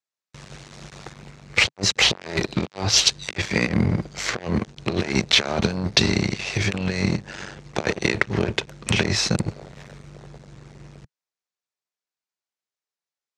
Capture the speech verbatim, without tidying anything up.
Please play Last Evening from Lee Jordan D. Heavenly by Edward Leeson.